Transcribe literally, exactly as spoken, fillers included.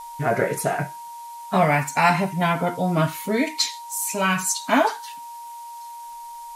hydrator. All right, I have now got all my fruit sliced up.